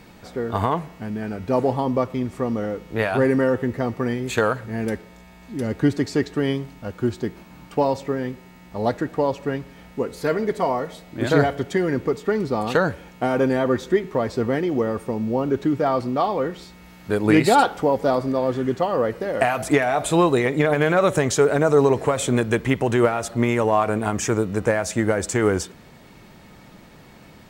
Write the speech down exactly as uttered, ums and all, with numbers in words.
Uh-huh. And then a double humbucking from a yeah. great American company. Sure. And a you know, acoustic six string, acoustic twelve string, electric twelve string. What, seven guitars, yeah. which sure. you have to tune and put strings on. Sure. At an average street price of anywhere from one to two thousand dollars. At least. You got twelve thousand dollars a guitar right there. Abs yeah, absolutely. And, you know, and another thing, so another little question that, that people do ask me a lot, and I'm sure that, that they ask you guys too, is